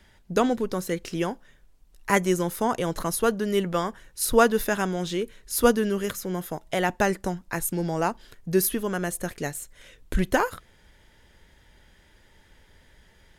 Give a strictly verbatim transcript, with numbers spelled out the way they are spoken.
dans mon potentiel client, a des enfants, est en train soit de donner le bain, soit de faire à manger, soit de nourrir son enfant. Elle n'a pas le temps à ce moment-là de suivre ma masterclass. Plus tard,